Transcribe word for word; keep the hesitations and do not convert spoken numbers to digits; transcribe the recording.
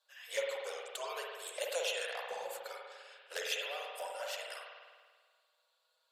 Jako byl toaletní etažér a pohovka, ležela ona žena.